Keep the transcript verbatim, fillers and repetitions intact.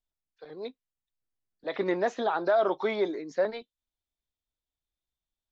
فاهمني؟ لكن الناس اللي عندها الرقي الانساني